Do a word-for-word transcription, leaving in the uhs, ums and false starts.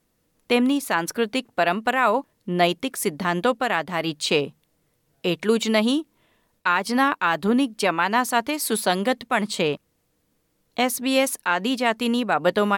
તેમની સાંસ્કૃતિક પરંપરાઓ નૈતિક સિદ્ધાંતો પર આધારિત છે. એટલું જ નહીં, આજના આધુનિક જમાના સાથે સુસંગત પણ છે. એસબીએસ આદિજાતિની બાબતોમાં